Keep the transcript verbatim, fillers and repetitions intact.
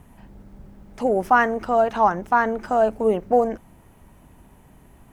ถูฟันเคยถอนฟันเคยขูดหินปูน